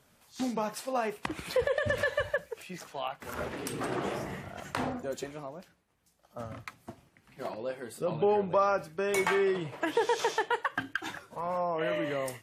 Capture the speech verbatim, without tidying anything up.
Boombox for life. She's clocked. Uh, yo, change the hallway. Uh, Here, I'll let her. The boombox, baby. Oh, here we go.